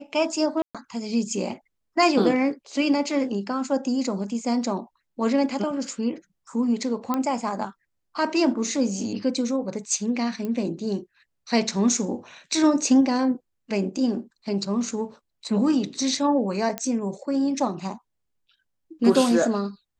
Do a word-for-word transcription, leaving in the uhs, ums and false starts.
该结婚了他才去结。那有的嗯人，所以呢，这是你刚刚说第一种和第三种，我认为他都是处于处于这个框架下的，他并不是以一个就是说我的情感很稳定、很成熟，这种情感稳定、很成熟，足以支撑我要进入婚姻状态，能不是。懂我意思吗？